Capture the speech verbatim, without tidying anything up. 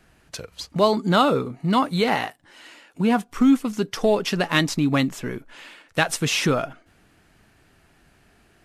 Well, no, not yet. We have proof of the torture that Antony went through. That's for sure.